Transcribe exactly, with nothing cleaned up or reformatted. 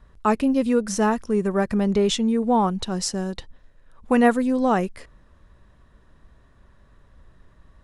"I can give you exactly the recommendation you want," I said. "Whenever you like."